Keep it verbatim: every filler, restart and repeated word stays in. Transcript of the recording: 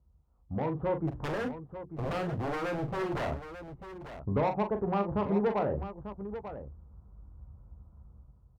মঞ্চৰ পিছফালে ইমান জোৰেৰে নিচৰিবা, দৰ্শকে তোমাৰ কথা শুনিব পাৰে।